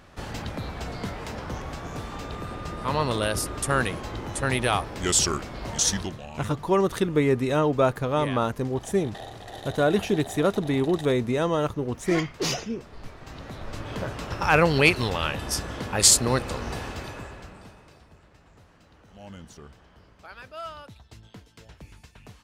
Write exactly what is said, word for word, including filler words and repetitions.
I'm on the list. Turn it. Turn it up. Yes, sir. You see the line? אך הכל מתחיל בידיעה ובהכרה מה אתם רוצים. התהליך של יצירת הבהירות והידיעה מה אנחנו רוצים. I don't wait in lines. I snort them. Come on in, sir. Buy my book.